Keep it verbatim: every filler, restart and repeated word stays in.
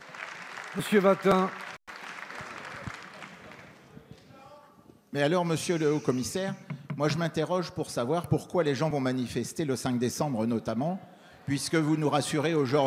Monsieur Vattin. Mais alors, monsieur le haut-commissaire, moi je m'interroge pour savoir pourquoi les gens vont manifester le cinq décembre notamment, puisque vous nous rassurez aujourd'hui